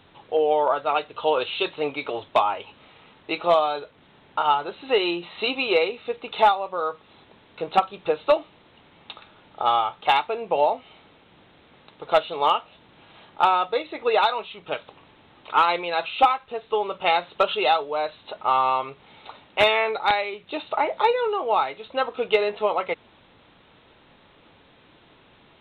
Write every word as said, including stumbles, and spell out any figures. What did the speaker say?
or as I like to call it, a shits and giggles buy, because uh, this is a C V A fifty caliber Kentucky pistol, uh, cap and ball, percussion lock. Uh, basically, I don't shoot pistol. I mean, I've shot pistol in the past, especially out west, um, and I just, I, I don't know why, I just never could get into it like I